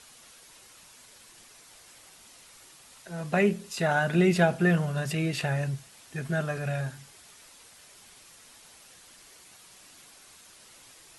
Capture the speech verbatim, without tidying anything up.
अ, भाई Charlie Chaplin होना चाहिए शायद, जितना लग रहा है।